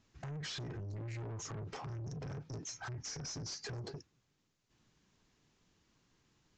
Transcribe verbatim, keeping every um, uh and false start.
actually unusual for a planet that its axis is tilted.